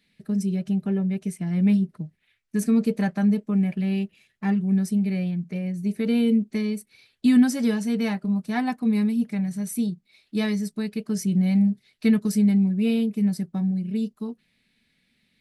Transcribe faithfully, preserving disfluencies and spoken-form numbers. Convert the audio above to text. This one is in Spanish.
consigue aquí en Colombia que sea de México. Entonces como que tratan de ponerle algunos ingredientes diferentes y uno se lleva esa idea como que ah, la comida mexicana es así y a veces puede que cocinen, que no cocinen muy bien, que no sepa muy rico